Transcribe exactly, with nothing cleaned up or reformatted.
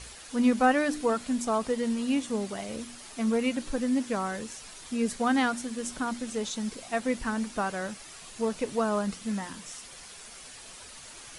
When your butter is worked and salted in the usual way and ready to put in the jars, use one ounce of this composition to every pound of butter. Work it well into the mass.